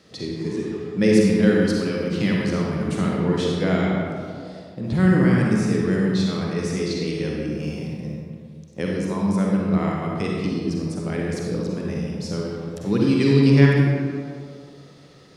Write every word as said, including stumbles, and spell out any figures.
to, because it makes me nervous whenever the camera's on and I'm trying to worship God. And turn around and said Reverend Shawn, S H A W N. And ever as long as I've been alive, my pet peeve is when somebody misspells my name. So what do you do when you have to?